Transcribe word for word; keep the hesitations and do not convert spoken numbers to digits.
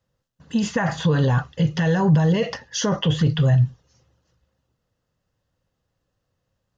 Bi zarzuela eta lau ballet sortu zituen.